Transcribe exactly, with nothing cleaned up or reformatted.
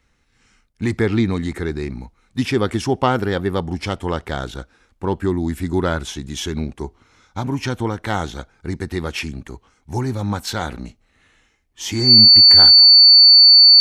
Lì per lì non gli credemmo. Diceva che suo padre aveva bruciato la casa. Proprio lui, figurarsi, disse Nuto. Ha bruciato la casa, ripeteva Cinto. Voleva ammazzarmi. Si è impiccato.